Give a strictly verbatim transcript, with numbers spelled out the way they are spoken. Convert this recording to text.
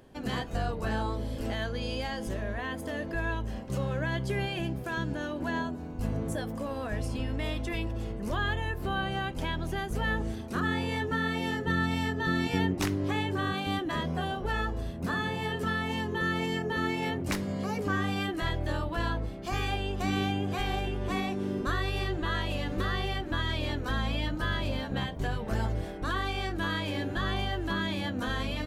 At the well, Eliezer asked a girl for a drink from the well. So of course you may drink, and water for your camels as well. I am, I am, I am, I am, hey, I am at the well. I am, I am, I am, I am, hey, I am at the well. Hey, hey, hey, hey, I am, I am, I am, I am, I am, I am at the well. I am, I am, I am, I am, I am.